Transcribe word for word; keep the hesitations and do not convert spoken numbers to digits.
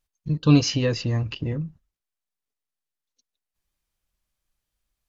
In Tunisia sì, anch'io.